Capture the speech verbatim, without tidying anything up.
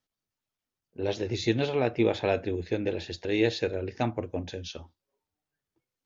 Las decisiones relativas a la atribución de las estrellas se realizan por consenso.